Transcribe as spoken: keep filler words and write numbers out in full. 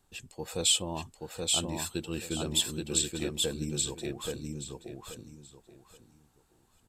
Professor, Professor an die Friedrich-Wilhelms-Universität Berlin berufen.